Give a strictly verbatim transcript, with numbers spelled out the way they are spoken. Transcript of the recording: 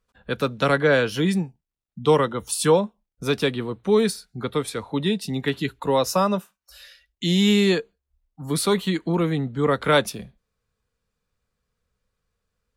Это дорогая жизнь, дорого все. Затягивай пояс, готовься худеть, никаких круассанов и высокий уровень бюрократии.